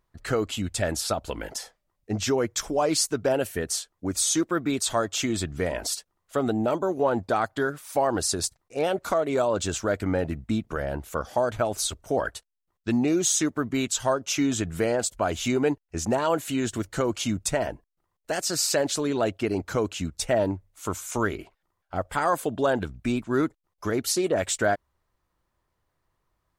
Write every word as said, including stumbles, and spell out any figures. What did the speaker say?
C O Q ten supplement. Enjoy twice the benefits with SuperBeets Heart Chews Advanced from the number one doctor, pharmacist, and cardiologist recommended beet brand for heart health support. The new SuperBeets Heart Chews Advanced by Human is now infused with C O Q ten. That's essentially like getting C O Q ten for free. Our powerful blend of beetroot, grapeseed extract,